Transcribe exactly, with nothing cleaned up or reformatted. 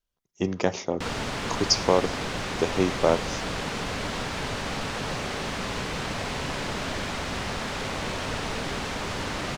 Ungellog, Chwitffordd, Deheubarth.